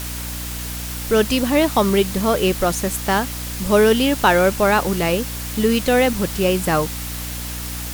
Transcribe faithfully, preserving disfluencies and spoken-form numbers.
প্ৰতিভাৰে সমৃদ্ধ এই প্ৰচেষ্টা ভৰলীৰ পাৰৰ পৰা ওলাই লুইতৰে ভটিয়াই যাওক।